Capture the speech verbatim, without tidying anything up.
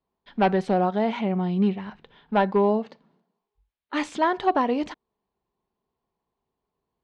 و به سراغ هرمیونی رفت و گفت اصلاً تو برای